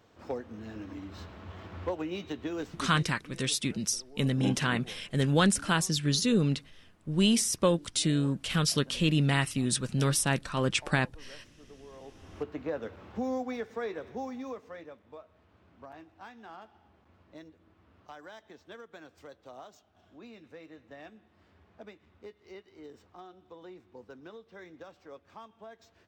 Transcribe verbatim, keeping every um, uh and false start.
What we need to do is contact with their students in the meantime. And then once classes resumed, we spoke to Counselor Katie Matthews with Northside College Prep. Put together. Who are we afraid of? Who are you afraid of? But, Brian, I'm not. And Iraq has never been a threat to us. We invaded them. I mean, it, it is unbelievable. The military-industrial complex